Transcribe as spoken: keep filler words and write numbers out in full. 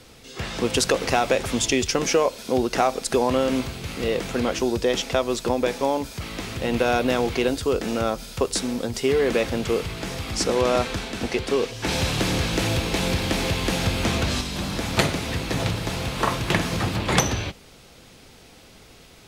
We've just got the car back from Stu's trim shop. All the carpet's gone in, yeah, pretty much all the dash covers gone back on, and uh, now we'll get into it and uh, put some interior back into it. So uh, we'll get to it.